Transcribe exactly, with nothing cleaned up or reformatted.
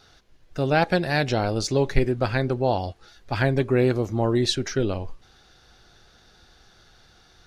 The Lapin Agile is located behind the wall, behind the grave of Maurice Utrillo.